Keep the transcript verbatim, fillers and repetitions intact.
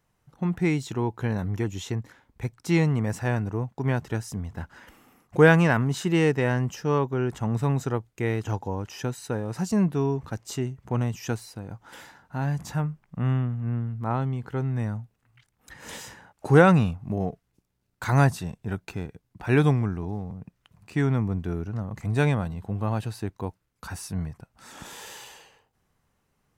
홈페이지로 글 남겨주신 백지은님의 사연으로 꾸며드렸습니다. 고향인 암시리에 대한 추억을 정성스럽게 적어주셨어요. 사진도 같이 보내주셨어요. 아, 참 음, 음, 마음이 그렇네요. 고양이, 뭐 강아지 이렇게 반려동물로 키우는 분들은 아마 굉장히 많이 공감하셨을 것 같습니다.